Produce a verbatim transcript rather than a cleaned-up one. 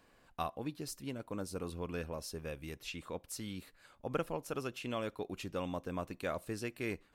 A o vítězství nakonec rozhodly hlasy ve větších obcích. Oberpfälzer začínal jako učitel matematiky a fyziky,